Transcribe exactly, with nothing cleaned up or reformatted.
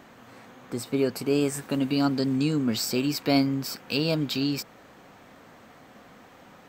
This video today is going to be on the new Mercedes-Benz A M G